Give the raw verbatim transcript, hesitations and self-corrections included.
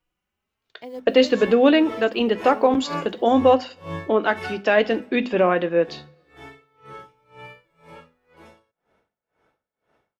It is de bedoeling dat yn de takomst it oanbod oan aktiviteiten útwreide wurdt.